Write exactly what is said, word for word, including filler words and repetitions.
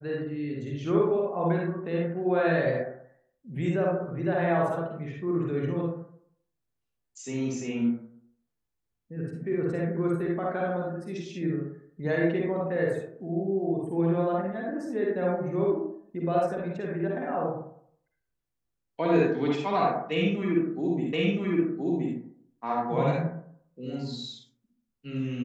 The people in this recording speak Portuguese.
de, de jogo, ao mesmo tempo é vida, vida real, só que mistura os dois juntos. Sim, sim. Eu sempre, eu sempre gostei pra caramba desse estilo. E aí o que acontece? O Sword Online é desse jeito, é um jogo que basicamente é vida real. Olha, eu vou te falar, tem no YouTube, tem no YouTube agora uns, um,